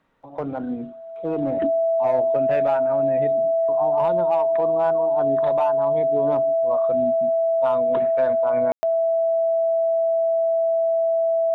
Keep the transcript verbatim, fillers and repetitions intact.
คนนั้นคือเนี่ยเอาคนไทยบ้านเฮาเนี่ยเฮ็ดเอาเฮายังเอาคนงานอันไทยบ้านเฮาเฮ็ดอยู่เนาะว่าคนต่างแปลงต่าง